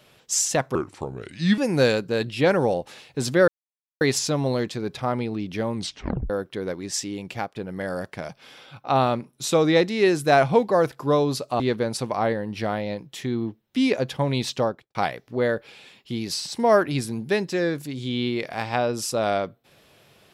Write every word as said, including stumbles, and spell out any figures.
separate from it. Even the, the general is very, very similar to the Tommy Lee Jones character that we see in Captain America. Um, so the idea is that Hogarth grows up the events of Iron Giant to be a Tony Stark type, where he's smart, he's inventive, he has uh,